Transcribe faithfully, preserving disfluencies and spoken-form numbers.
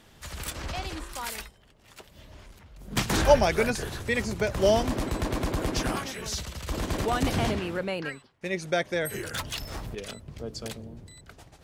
Enemy spotted. Oh my goodness. Phoenix is bit long. One enemy remaining. Phoenix is back there. Yeah, right side of one.